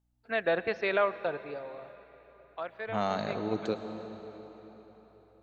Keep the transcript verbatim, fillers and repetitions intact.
उसने डर के सेल आउट कर दिया होगा। और फिर हम हाँ घूमने यार, वो तो